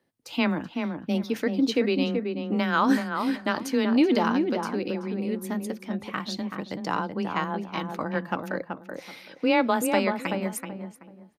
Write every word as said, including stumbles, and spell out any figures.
Tamara, Tamara, thank you for, thank contributing, you for contributing now, now, not to a not new to dog, a new but dog, to a renewed sense of compassion for the dog we have and for her comfort. We are blessed by your kindness.